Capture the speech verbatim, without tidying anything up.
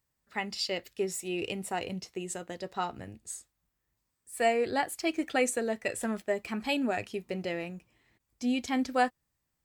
apprenticeship gives you insight into these other departments. So let's take a closer look at some of the campaign work you've been doing. Do you tend to work